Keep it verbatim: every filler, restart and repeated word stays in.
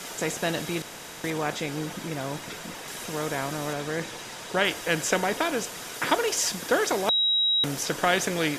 I spent at B rewatching, you know, Throwdown or whatever. Right, and so my thought is, how many, there's a lot of surprisingly